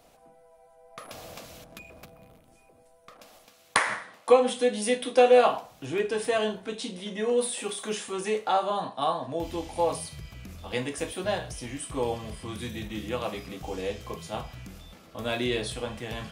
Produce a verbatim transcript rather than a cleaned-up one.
Comme je te disais tout à l'heure, je vais te faire une petite vidéo sur ce que je faisais avant, hein, motocross. Rien d'exceptionnel, c'est juste qu'on faisait des délires avec les collègues, comme ça. On allait sur un terrain